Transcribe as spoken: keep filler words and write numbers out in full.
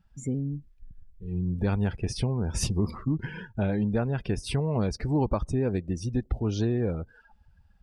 Et une dernière question, merci beaucoup. Euh, une dernière question, est-ce que vous repartez avec des idées de projet euh,